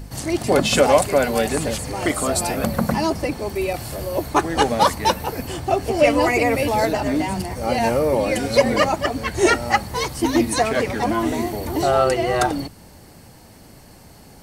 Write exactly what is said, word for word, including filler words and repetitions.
Well, it shut off right away, didn't it? Pretty close to it. I don't think we'll be up for a little while. We will out again. Hopefully, if you ever want to go to Florida, they're down there. I yeah. know. You're very welcome. Uh, you need to check your mounting board. Oh, yeah.